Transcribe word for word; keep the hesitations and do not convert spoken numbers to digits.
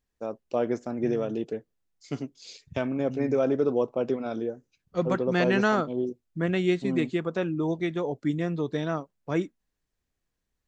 पाकिस्तान की दिवाली पे। हमने अपनी दिवाली पे तो बहुत पार्टी बना लिया, बट मैंने ना मैंने ये चीज देखी है, पता है लोगों के जो ओपिनियंस होते हैं ना भाई,